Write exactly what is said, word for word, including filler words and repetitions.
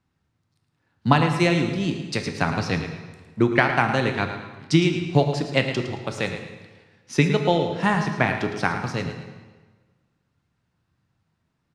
มาเลเซียอยู่ที่ เจ็ดสิบสามเปอร์เซ็นต์ ดูกราฟตามได้เลยครับจีน หกสิบเอ็ดจุดหกเปอร์เซ็นต์ สิงคโปร์ ห้าสิบแปดจุดสามเปอร์เซ็นต์